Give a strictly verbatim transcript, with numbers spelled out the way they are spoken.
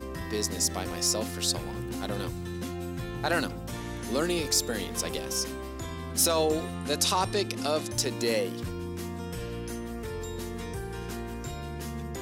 business by myself for so long. I don't know. I don't know. Learning experience, I guess. So the topic of today